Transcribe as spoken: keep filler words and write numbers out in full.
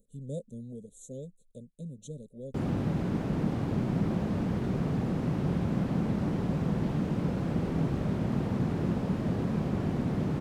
He met them with a frank and energetic welcome.